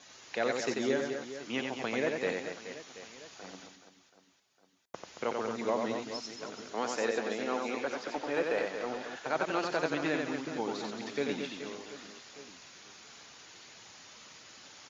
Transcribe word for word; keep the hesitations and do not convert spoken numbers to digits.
aquela que seria minha companheira eterna. Procurando igualmente, é uma série também, alguém para ser companheira eterna. Então, acaba que o nosso casamento é muito bom, eu sou muito feliz.